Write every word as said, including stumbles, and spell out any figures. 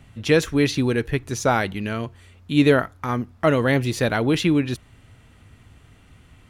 Just wish he would have picked a side, you know? Either, um, oh no, Ramsey said, I wish he would just